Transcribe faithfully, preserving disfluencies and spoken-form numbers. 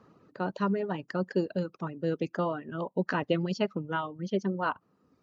ก็ถ้าไม่ไหวก็คือ เออ ปล่อยเบอร์ไปก่อน แล้วโอกาสยังไม่ใช่ของเรา ไม่ใช่จังหวะ